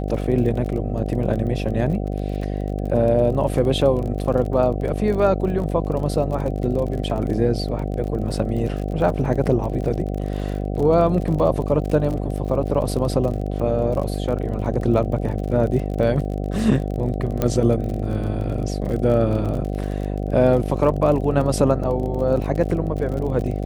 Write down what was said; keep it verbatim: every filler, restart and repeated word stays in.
الترفيه اللي هناك اللي هم تيم الانيميشن يعني. آه نقف يا باشا ونتفرج بقى. بيبقى فيه بقى كل يوم فقرة، مثلا واحد اللي هو بيمشي على الازاز، واحد بياكل مسامير، مش عارف الحاجات العبيطة دي. وممكن بقى فقرات تانية، ممكن فقرات رقص مثلا، فرقص شرقي من الحاجات اللي قلبك يحبها دي، فاهم؟ ممكن مثلا آه اسمه ايه ده، آه الفقرات بقى الغنى مثلا، او الحاجات اللي هم بيعملوها دي.